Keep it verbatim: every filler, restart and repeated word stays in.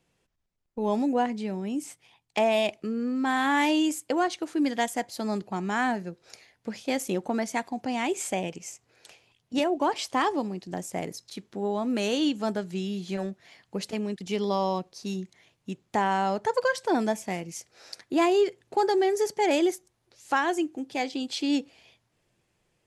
Eu amo Guardiões. É, mas eu acho que eu fui me decepcionando com a Marvel, porque assim, eu comecei a acompanhar as séries. E eu gostava muito das séries. Tipo, eu amei WandaVision, gostei muito de Loki e tal. Eu tava gostando das séries. E aí, quando eu menos esperei, eles fazem com que a gente